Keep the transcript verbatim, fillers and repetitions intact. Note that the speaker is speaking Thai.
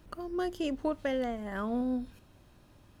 ก็เมื่อกี้พูดไปแล้ว